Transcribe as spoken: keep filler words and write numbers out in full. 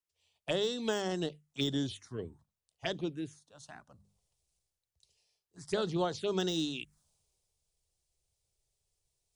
Amen. It is true. How could this just happen? This tells you why so many